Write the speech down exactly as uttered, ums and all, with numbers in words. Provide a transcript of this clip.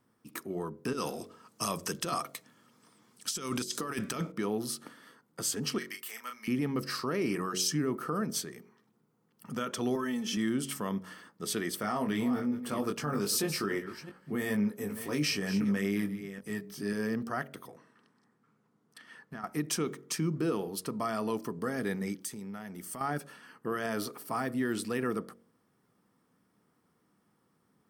or bill of the duck. So discarded duck bills essentially became a medium of trade or pseudo-currency that Tellurians used from the city's founding until the turn of the century, when inflation made it uh, impractical. Now, it took two bills to buy a loaf of bread in eighteen ninety-five, whereas five years later, the